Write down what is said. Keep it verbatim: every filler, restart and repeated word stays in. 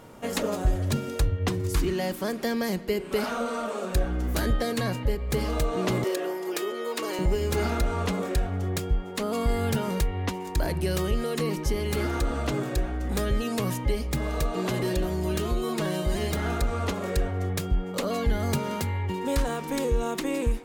Sweet like Fanta, my pepe. Fanta na pepe. Move lungu lungu my way. Oh no, bad girl we know they chele. Money must stay. Move lungu lungu my way. Oh no, me la be la be.